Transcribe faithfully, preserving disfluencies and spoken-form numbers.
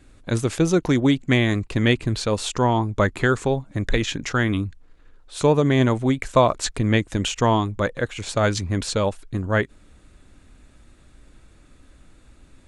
As the physically weak man can make himself strong by careful and patient training, so the man of weak thoughts can make them strong by exercising himself in right